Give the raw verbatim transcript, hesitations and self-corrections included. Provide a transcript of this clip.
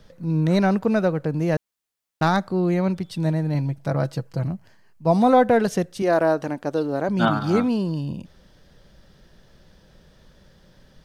నేను అనుకున్నది ఒకటి ఉంది, నాకు ఏమనిపించింది అనేది నేను మీకు తర్వాత చెప్తాను. బొమ్మలాటాళ్ళ సెర్చి ఆరాధన కథ ద్వారా మీరు ఏమి